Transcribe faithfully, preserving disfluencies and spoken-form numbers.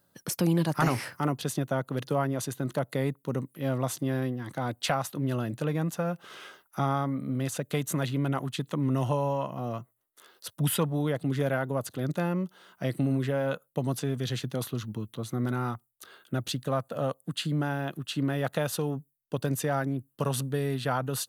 stojí na datech. Ano, ano, přesně tak. Virtuální asistentka Kate je vlastně nějaká část umělé inteligence a my se Kate snažíme naučit mnoho způsobů, jak může reagovat s klientem a jak mu může pomoci vyřešit jeho službu. To znamená například uh, učíme, učíme, jaké jsou potenciální prosby, žádosti